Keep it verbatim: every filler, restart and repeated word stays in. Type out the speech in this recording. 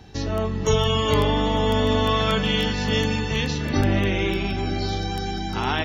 Of the Lord is in this place. I